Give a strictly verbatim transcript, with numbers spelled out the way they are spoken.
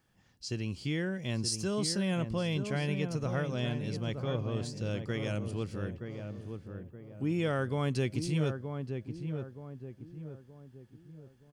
Sitting here and sitting still here sitting on a plane trying to get to the heartland is my co-host, uh, Greg Adams Woodford. We are going to continue with